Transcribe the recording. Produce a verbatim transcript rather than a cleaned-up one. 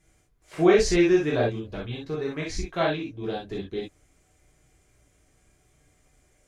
Fue sede del Ayuntamiento de Mexicali durante el periodo